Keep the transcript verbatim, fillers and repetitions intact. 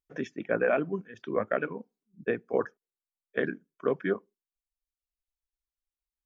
artística del álbum estuvo a cargo de por el propio